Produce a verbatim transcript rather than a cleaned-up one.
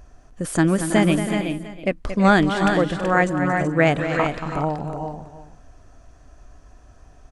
The sun was setting. It plunged toward the horizon like a red hot ball.